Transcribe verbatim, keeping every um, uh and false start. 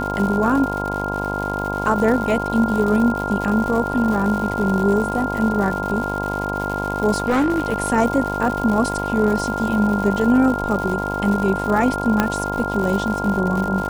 and one other getting during the unbroken run between Willesden and Rugby was one which excited utmost curiosity among the general public and gave rise to much speculations in the London